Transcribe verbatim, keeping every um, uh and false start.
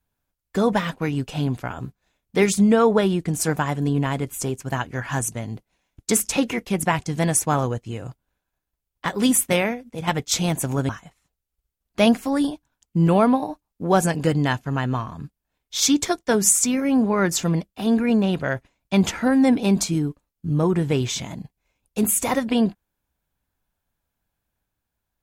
Go back where you came from. There's no way you can survive in the United States without your husband. Just take your kids back to Venezuela with you. At least there, they'd have a chance of living life. Thankfully, normal wasn't good enough for my mom. She took those searing words from an angry neighbor and turned them into motivation. Instead of being